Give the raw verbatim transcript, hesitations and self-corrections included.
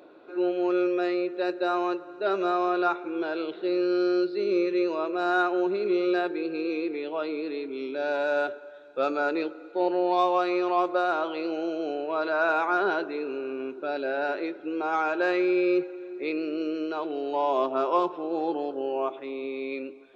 الميتة والدم ولحم الخنزير وما أهل به لغير الله فمن اضطر غير باغ ولا عاد فلا إثم عليه إن الله غفور رحيم.